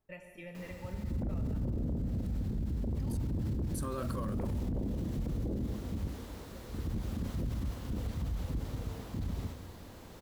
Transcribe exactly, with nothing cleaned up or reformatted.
Potresti vendere qualunque cosa. Sono d'accordo.